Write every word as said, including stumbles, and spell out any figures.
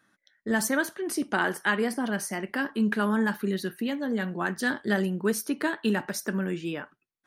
Les seves principals àrees de recerca inclouen la filosofia del llenguatge, la lingüística i l'epistemologia.